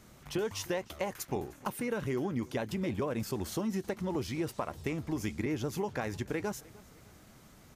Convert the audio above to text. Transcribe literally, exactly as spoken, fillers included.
ChurchTech Expo. A feira reúne o que há de melhor em soluções e tecnologias para templos, igrejas, locais de pregação.